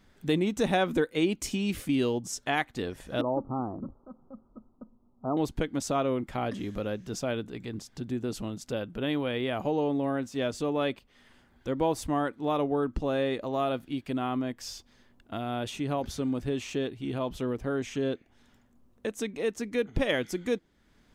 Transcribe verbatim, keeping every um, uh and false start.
They need to have their AT fields active at all times. I almost picked Masato and Kaji, but I decided against to do this one instead. But anyway, yeah, Holo and Lawrence, yeah. So like, they're both smart. A lot of wordplay, a lot of economics. Uh, she helps him with his shit. He helps her with her shit. It's a it's a good pair. It's a good.